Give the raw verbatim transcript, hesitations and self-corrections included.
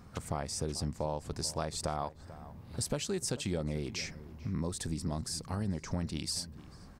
sacrifice that is involved with this lifestyle, especially at such a young age. Most of these monks are in their twenties.